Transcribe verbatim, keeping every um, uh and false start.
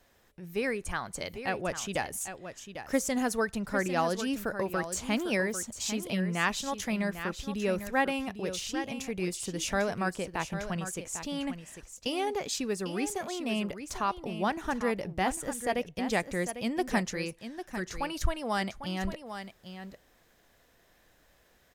very talented very at what talented she does. At what she does. Kristen has worked in cardiology, worked in for, cardiology over ten years. For over ten She's years. a national She's trainer a national for P D O threading, P D O which she introduced which to the Charlotte market back in twenty sixteen. twenty sixteen. And she was recently she named was recently top one hundred top best aesthetic best injectors aesthetic in the country, in the country for twenty twenty-one and